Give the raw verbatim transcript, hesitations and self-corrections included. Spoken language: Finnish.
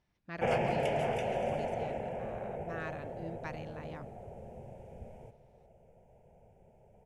määrärahojen ja poliisien määrän ympärillä. Ja